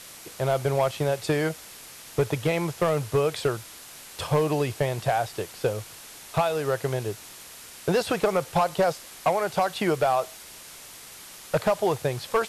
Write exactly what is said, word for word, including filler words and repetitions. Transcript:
and I've been watching that too. But the Game of Thrones books are totally fantastic, so highly recommended. And this week on the podcast, I want to talk to you about a couple of things. First